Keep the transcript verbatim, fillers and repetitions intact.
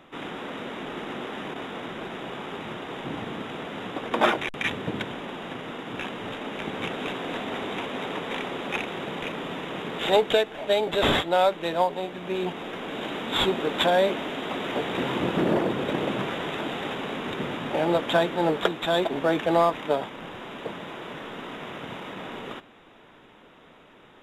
Same type of thing, just snug. They don't need to be super tight. I end up tightening them too tight and breaking off the